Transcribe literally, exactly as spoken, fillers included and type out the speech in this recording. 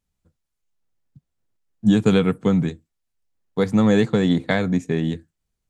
Y esta le responde, pues no me dejo de quejar, dice ella.